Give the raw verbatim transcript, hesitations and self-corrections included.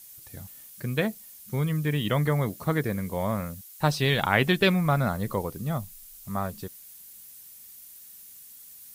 같아요. 근데 부모님들이 이런 경우에 욱하게 되는 건 사실 아이들 때문만은 아닐 거거든요. 아마 이제